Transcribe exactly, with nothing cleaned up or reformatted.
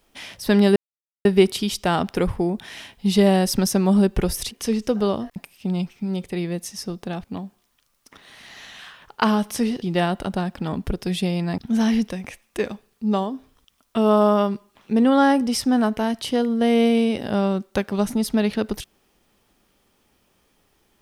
jsme měli větší štáb trochu, že jsme se mohli prostřídat. Cože to bylo? Ně- některé věci jsou trávno. A což dát a tak, no, protože jinak zážitek, tyjo. No. Uh, minule, když jsme natáčeli, uh, tak vlastně jsme rychle potřebovali